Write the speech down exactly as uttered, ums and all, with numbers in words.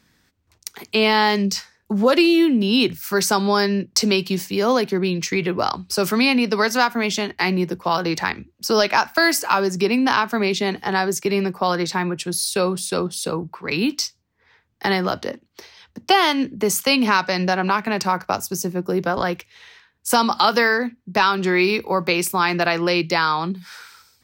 And what do you need for someone to make you feel like you're being treated well? So for me, I need the words of affirmation. I need the quality time. So like at first I was getting the affirmation and I was getting the quality time, which was so, so, so great. And I loved it. But then this thing happened that I'm not going to talk about specifically, but like some other boundary or baseline that I laid down